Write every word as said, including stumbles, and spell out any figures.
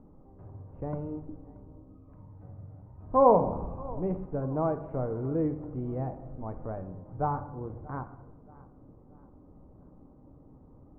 Shane. Oh, Mister Nitro, Luke D X, my friend. That was absolutely